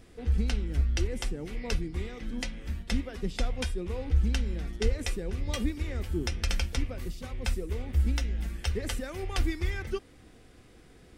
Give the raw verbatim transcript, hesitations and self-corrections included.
Louquinha, esse é um movimento que vai deixar você louquinha. Esse é um movimento que vai deixar você louquinha. Esse é um movimento